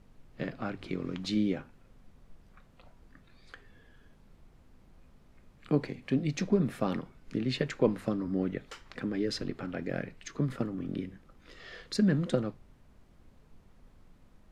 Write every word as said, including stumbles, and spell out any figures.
eh, archeologia. Okay, nichukue mfano. Nilishachukua mfano moja kama Yesu alipanda gari. Nichukue mfano mwingine. Tuseme mtu ana